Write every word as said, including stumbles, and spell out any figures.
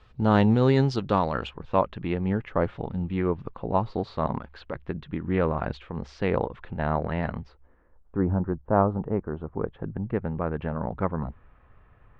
Nine millions of dollars were thought to be a mere trifle in view of the colossal sum expected to be realized from the sale of canal lands, three hundred thousand acres of which had been given by the general government.